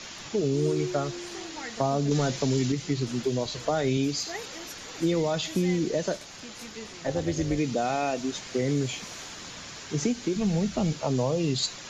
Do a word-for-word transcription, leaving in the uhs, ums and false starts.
única, fala de uma época muito difícil do nosso país, e eu acho que essa, essa visibilidade, os prêmios, incentiva muito a, a nós